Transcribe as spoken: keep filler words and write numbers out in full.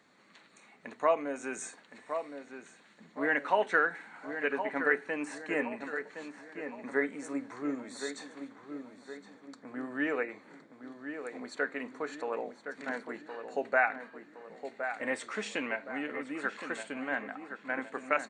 And the problem is, is, and the problem is, is we're in a culture we're in that a has become very thin-skinned, very thin-skinned, and very easily bruised. Very easily bruised. And we really, we really, when we start getting pushed a little, sometimes we pull back. And as Christian men, we, these are Christian men now, men who profess